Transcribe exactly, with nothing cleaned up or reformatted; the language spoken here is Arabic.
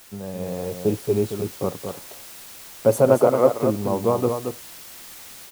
آه، فلفل اسود برضه. بس انا جربت الموضوع ده